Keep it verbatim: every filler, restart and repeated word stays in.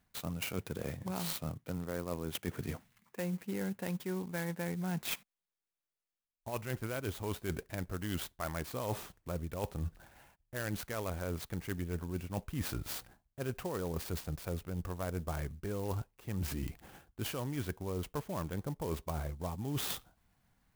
on the show today. Well, it's uh, been very lovely to speak with you. Same here. Thank you very, very much. I'll Drink to That is hosted and produced by myself, Levi Dalton. Aaron Skella has contributed original pieces. Editorial assistance has been provided by Bill Kimsey. The show music was performed and composed by Rob Moose.